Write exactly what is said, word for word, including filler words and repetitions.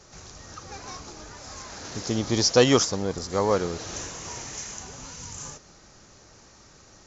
И ты не перестаешь со мной разговаривать.